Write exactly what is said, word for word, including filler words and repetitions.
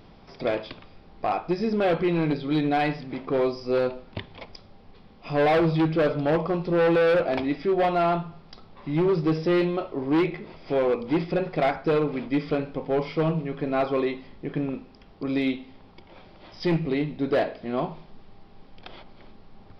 stretch. But this is my opinion, is really nice because uh, allows you to have more controller, and if you wanna use the same rig for different character with different proportion, you can actually you can really simply do that, you know.